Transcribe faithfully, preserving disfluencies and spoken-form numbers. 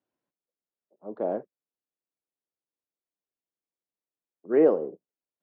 Okay. Really?